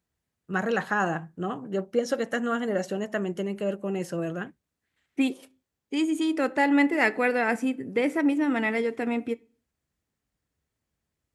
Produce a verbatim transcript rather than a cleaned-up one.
más relajada, ¿no? Yo pienso que estas nuevas generaciones también tienen que ver con eso, ¿verdad? Sí, sí, sí, sí, totalmente de acuerdo. Así, de esa misma manera yo también pienso